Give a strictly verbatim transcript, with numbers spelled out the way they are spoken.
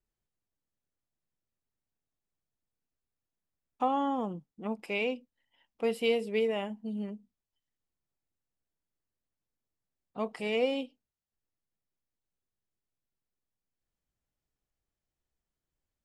Oh, ok. Pues sí es vida. Ujú. Ok.